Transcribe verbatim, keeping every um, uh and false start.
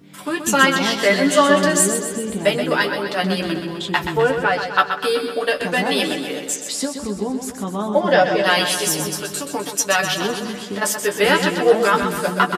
frühzeitig stellen solltest, wenn du ein Unternehmen erfolgreich abgeben oder übernehmen willst. Oder vielleicht ist unsere Zukunftswerkstatt das bewährte Programm für